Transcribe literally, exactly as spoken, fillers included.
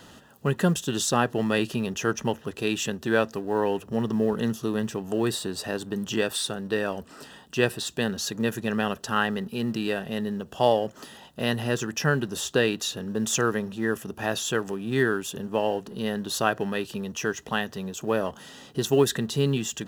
When it comes to disciple making and church multiplication throughout the world, one of the more influential voices has been Jeff Sundell. Jeff has spent a significant amount of time in India and in Nepal and has returned to the States and been serving here for the past several years, involved in disciple making and church planting as well. His voice continues to